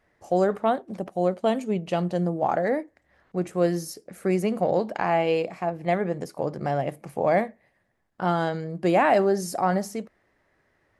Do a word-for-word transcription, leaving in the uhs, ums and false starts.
polar plunge, the polar plunge, we jumped in the water, which was freezing cold. I have never been this cold in my life before. Um, but yeah, it was honestly